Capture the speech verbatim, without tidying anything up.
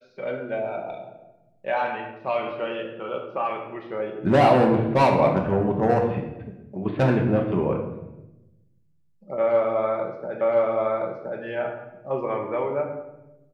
السؤال يعني صعب شوية، انت بدأت صعب الأمور شوية. لا هو مش صعب على فكرة، هو متوسط وسهل في نفس الوقت. آه ثانية، أصغر دولة.